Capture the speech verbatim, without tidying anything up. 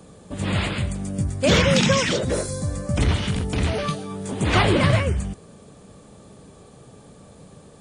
エリート！